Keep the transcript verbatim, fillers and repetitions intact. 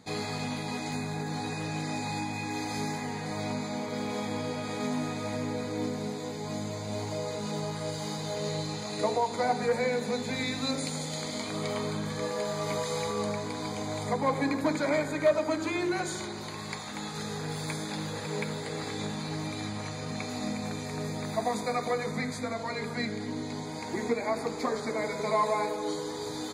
Come on, clap your hands for Jesus. Come on, can you put your hands together for Jesus? Come on, stand up on your feet, stand up on your feet. We're going to have some church tonight, is that all right?